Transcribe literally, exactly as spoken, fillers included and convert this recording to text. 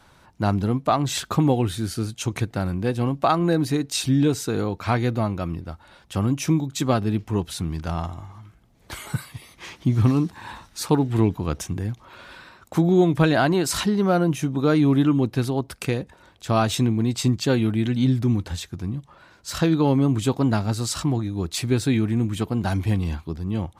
남들은 빵 실컷 먹을 수 있어서 좋겠다는데 저는 빵 냄새에 질렸어요. 가게도 안 갑니다. 저는 중국집 아들이 부럽습니다. 이거는 서로 부러울 것 같은데요. 구구공팔 님, 아니 살림하는 주부가 요리를 못해서 어떡해. 저 아시는 분이 진짜 요리를 일도 못하시거든요. 사위가 오면 무조건 나가서 사 먹이고 집에서 요리는 무조건 남편이 하거든요.